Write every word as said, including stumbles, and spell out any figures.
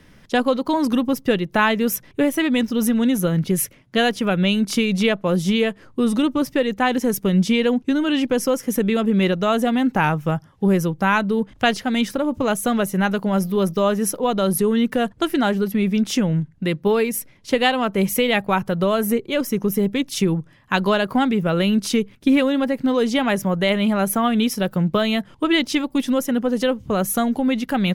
de acordo com os grupos prioritários e o recebimento dos imunizantes. Gradativamente, dia após dia, os grupos prioritários respondiam e o número de pessoas que recebiam a primeira dose aumentava. O resultado, praticamente toda a população vacinada com as duas doses ou a dose única no final de dois mil e vinte e um. Depois, chegaram a terceira e a quarta dose e o ciclo se repetiu. Agora com a bivalente, que reúne uma tecnologia mais moderna em relação ao início da campanha, o objetivo continua sendo proteger a população com medicamentos